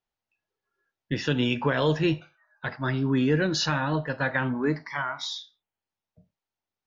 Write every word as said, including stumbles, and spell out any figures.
Wnaethon ni gweld hi, ac mae hi wir yn sâl gydag annwyd cas.